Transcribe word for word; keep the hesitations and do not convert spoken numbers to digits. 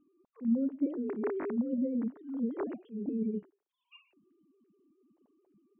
moja milioni moja laki mbili